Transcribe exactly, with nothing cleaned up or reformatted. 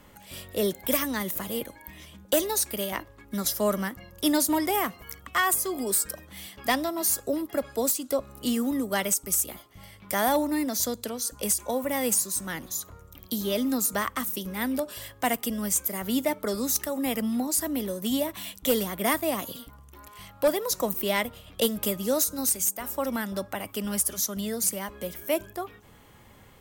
el gran alfarero. Él nos crea, nos forma y nos moldea a su gusto, dándonos un propósito y un lugar especial. Cada uno de nosotros es obra de sus manos y Él nos va afinando para que nuestra vida produzca una hermosa melodía que le agrade a Él. Podemos confiar en que Dios nos está formando para que nuestro sonido sea perfecto